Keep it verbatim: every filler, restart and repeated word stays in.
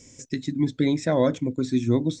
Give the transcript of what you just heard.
ter tido uma experiência ótima com esses jogos.